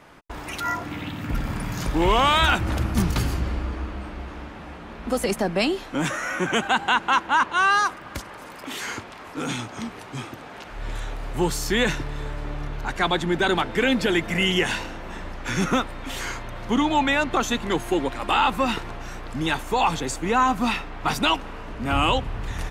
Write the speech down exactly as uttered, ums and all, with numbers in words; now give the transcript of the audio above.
Você está bem? Você acaba de me dar uma grande alegria. Por um momento achei que meu fogo acabava, minha forja esfriava, mas não, não.